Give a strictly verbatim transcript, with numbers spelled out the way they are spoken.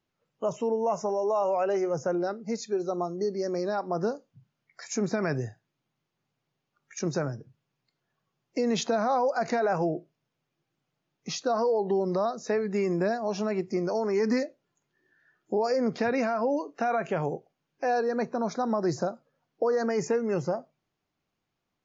Resulullah sallallahu aleyhi ve sellem hiçbir zaman bir yemeği ne yapmadı? Küçümsemedi. Küçümsemedi. İn iştehahu ekelehu. İştahı olduğunda, sevdiğinde, hoşuna gittiğinde onu yedi. Ve in kerihahu terakehu. Eğer yemekten hoşlanmadıysa, o yemeği sevmiyorsa,